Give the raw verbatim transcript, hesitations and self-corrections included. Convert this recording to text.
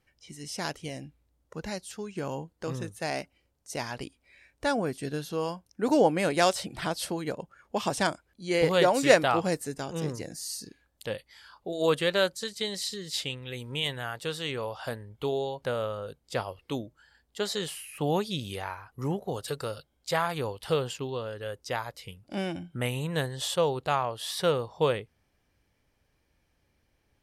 其实夏天不太出游，都是在家里、嗯、但我也觉得说如果我没有邀请他出游，我好像也永远不会知道这件事、嗯、对，我觉得这件事情里面啊，就是有很多的角度，就是所以啊，如果这个家有特殊儿的家庭，嗯，没能受到社会